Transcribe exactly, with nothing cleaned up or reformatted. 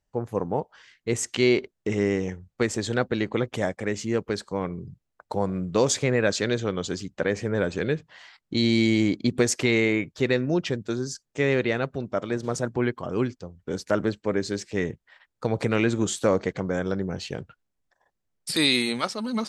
conformó es que eh, pues es una película que ha crecido pues con, con dos generaciones o no sé si tres generaciones y, y pues que quieren mucho, entonces que deberían apuntarles más al público adulto. Entonces tal vez por eso es que como que no les gustó que cambiaran la animación. Sí, más o menos.